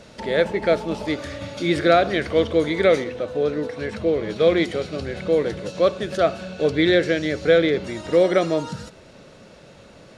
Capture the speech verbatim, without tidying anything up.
Efikasnosti i izgradnje školskog igrališta područne škole Dolić, osnovne škole Klokotnica obilježen je prelijepim programom